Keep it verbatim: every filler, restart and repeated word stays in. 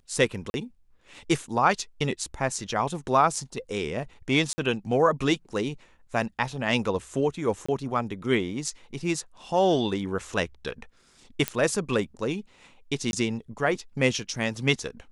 Secondly, if light in its passage out of glass into air be incident more obliquely than at an angle of forty or forty-one degrees, it is wholly reflected. If less obliquely, it is in great measure transmitted.